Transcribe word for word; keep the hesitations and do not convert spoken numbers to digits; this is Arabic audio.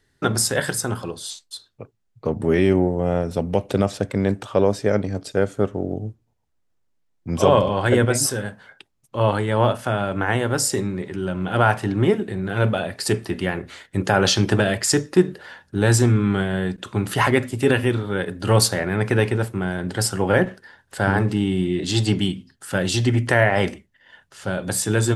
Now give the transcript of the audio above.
انا بس اخر سنه خلاص. طب وايه، وظبطت نفسك ان انت خلاص يعني هتسافر ومظبط اه اه هي الدنيا؟ بس اه هي واقفه معايا، بس ان لما ابعت الميل ان انا بقى اكسبتد يعني. انت علشان تبقى اكسبتد لازم آه، تكون في حاجات كتيره غير الدراسه. يعني انا كده كده في مدرسه لغات، مم. فعندي جي دي بي، فالجي دي بي بتاعي عالي. فبس لازم